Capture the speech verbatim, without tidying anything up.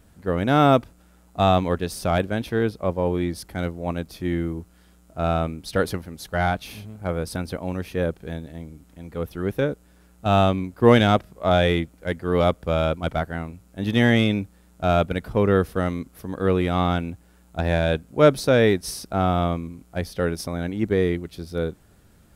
growing up, um, or just side ventures. I've always kind of wanted to um, start something from scratch, mm-hmm. have a sense of ownership, and, and, and go through with it. Um, growing up, I, I grew up, uh, my background, engineering, uh, been a coder from, from early on. I had websites. Um, I started selling on eBay, which is a